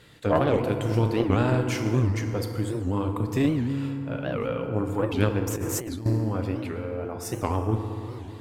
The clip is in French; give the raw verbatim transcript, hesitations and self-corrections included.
T'as voilà, t'as toujours des matchs où tu passes plus ou moins à côté. Euh, on le voit bien même cette saison avec, euh, alors c'est pas un rôle